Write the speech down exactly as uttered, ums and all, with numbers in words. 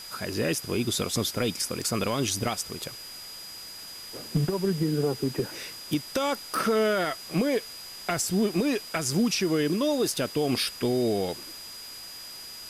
хозяйства и государственного строительства. Александр Иванович, здравствуйте. Добрый день, здравствуйте. Итак, мы, осву... мы озвучиваем новость о том, что